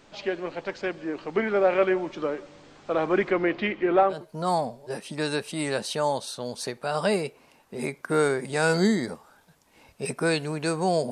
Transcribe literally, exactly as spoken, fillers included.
Maintenant, la philosophie et la science sont séparées et qu'il y a un mur et que nous devons